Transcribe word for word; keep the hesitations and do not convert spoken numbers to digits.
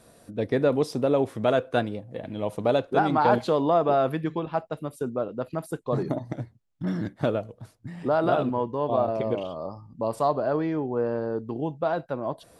ده كده بص، ده لو في بلد تانية، يعني لو في بلد لا تانية ما نكلم. عادش والله بقى فيديو كول حتى في نفس البلد، ده في نفس القريه. لا لا لا لا، الموضوع الموضوع كبر. بقى بقى صعب قوي، وضغوط بقى انت ما عدتش